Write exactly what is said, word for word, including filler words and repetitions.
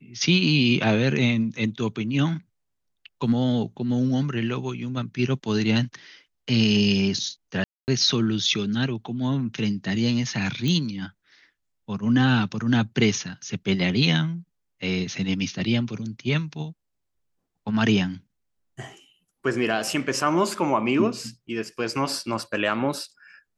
Sí, y a ver, en, en tu opinión, ¿cómo, cómo un hombre lobo y un vampiro podrían eh, s- tratar de solucionar o cómo enfrentarían esa riña por una, por una presa? ¿Se pelearían? Eh, ¿se enemistarían por un tiempo? ¿Cómo harían? Pues mira, si empezamos como amigos y después nos, nos peleamos,